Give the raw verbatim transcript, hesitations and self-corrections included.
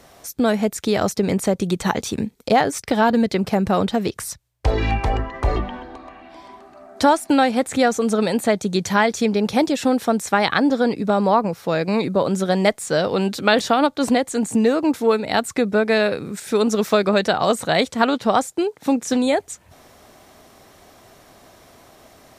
Neuhetzky aus dem Inside Digital Team. Er ist gerade mit dem Camper unterwegs. Thorsten Neuhetzky aus unserem Inside Digital Team, den kennt ihr schon von zwei anderen Übermorgen-Folgen über unsere Netze. Und mal schauen, ob das Netz ins Nirgendwo im Erzgebirge für unsere Folge heute ausreicht. Hallo Thorsten, funktioniert's?